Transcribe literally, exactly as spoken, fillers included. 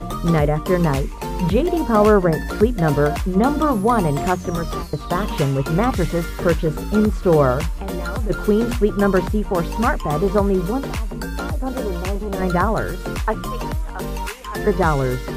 Night after night, J D Power ranks Sleep Number number one in customer satisfaction with mattresses purchased in-store. And now the Queen Sleep Number C four Smart Bed is only one thousand five hundred ninety-nine dollars, a savings of three hundred dollars.